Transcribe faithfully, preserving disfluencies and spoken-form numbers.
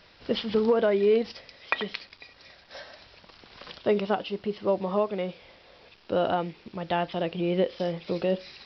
This is the wood I used. It's just, I think it's actually a piece of old mahogany, but um, my dad said I could use it, so it's all good.